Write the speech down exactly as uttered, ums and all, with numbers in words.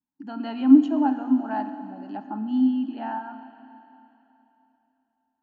donde había mucho valor moral, como de la familia.